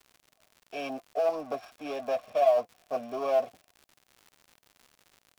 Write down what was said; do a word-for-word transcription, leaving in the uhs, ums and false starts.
en onbesteede geld verloor